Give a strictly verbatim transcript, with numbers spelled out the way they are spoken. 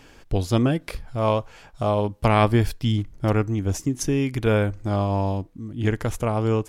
pozemek právě v té rodné vesnici, kde Jirka strávil